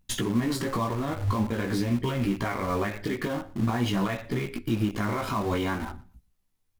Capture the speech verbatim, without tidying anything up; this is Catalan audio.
Instruments de corda com per exemple guitarra elèctrica, baix elèctric i guitarra hawaiana.